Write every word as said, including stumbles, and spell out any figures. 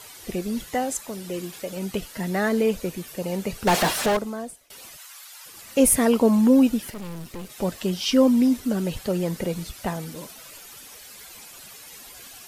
entrevistas con, de diferentes canales, de diferentes plataformas. Es algo muy diferente porque yo misma me estoy entrevistando.